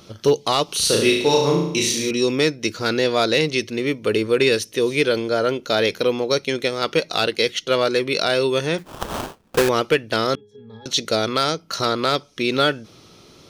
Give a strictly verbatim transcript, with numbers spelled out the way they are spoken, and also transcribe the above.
तो आप सभी को हम इस वीडियो में दिखाने वाले हैं जितनी भी बड़ी बड़ी हस्ती होगी, रंगारंग कार्यक्रम होगा, क्योंकि वहाँ पे आर्क एक्स्ट्रा वाले भी आए हुए हैं। तो वहाँ पे डांस, नाच, गाना, खाना पीना,